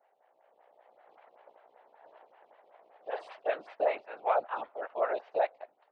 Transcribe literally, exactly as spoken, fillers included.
This still stays as one number for a second.